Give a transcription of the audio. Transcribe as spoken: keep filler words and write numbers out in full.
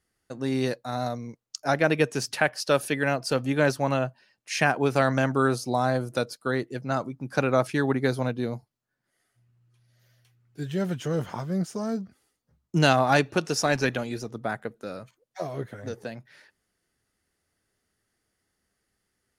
Um, I got to get this tech stuff figured out. So if you guys want to chat with our members live, that's great. If not, we can cut it off here. What do you guys want to do? Did you have a Joy of Having slide? No, I put the slides I don't use at the back of the, oh, okay. the thing.